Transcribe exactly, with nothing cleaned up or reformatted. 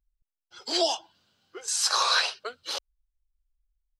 うわすごい。